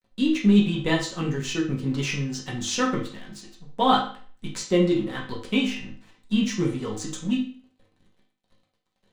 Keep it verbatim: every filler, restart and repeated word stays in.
Each may be best under certain conditions and circumstances, but extended in application, each reveals its weakness.